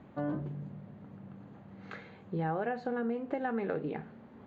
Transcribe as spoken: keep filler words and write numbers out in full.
Y ahora solamente la melodía.